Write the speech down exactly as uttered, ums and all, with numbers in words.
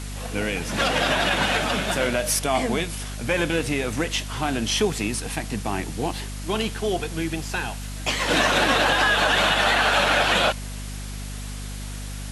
There is. So let's start with availability of rich Highland shorties affected by what? Ronnie Corbett moving south.